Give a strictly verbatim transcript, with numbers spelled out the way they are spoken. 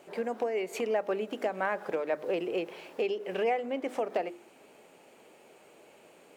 Que uno puede decir la política macro, la, el, el, el realmente fortalecer